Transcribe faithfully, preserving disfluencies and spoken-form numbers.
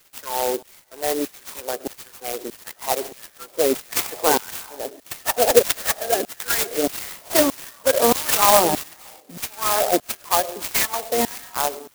and then you can see like maybe how to replace the class. That's crazy. So, but overall, you are a part of the channel there.